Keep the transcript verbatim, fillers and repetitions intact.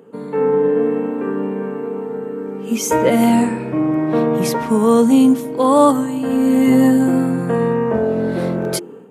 He's there, he's pulling for you.